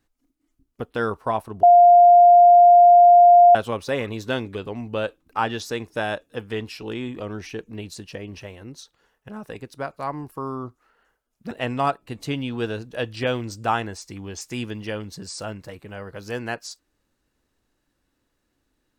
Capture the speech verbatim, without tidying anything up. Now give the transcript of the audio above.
but they're profitable. That's what I'm saying. He's done with them, but I just think that eventually ownership needs to change hands, and I think it's about time for, and not continue with a, a Jones dynasty with Stephen Jones, his son, taking over, because then that's